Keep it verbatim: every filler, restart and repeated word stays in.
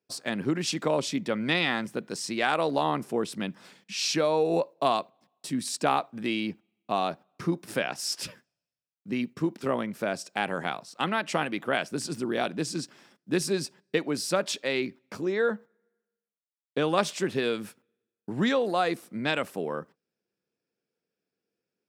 And who does she call? She demands that the Seattle law enforcement show up to stop the uh, poop fest, the poop throwing fest at her house. I'm not trying to be crass. This is the reality. This is, this is, it was such a clear, illustrative, real life metaphor